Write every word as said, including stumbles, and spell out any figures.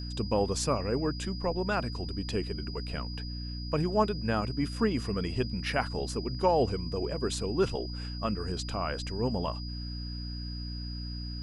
to Baldassare were too problematical to be taken into account, but he wanted now to be free from any hidden shackles that would gall him, though ever so little, under his ties to Romola.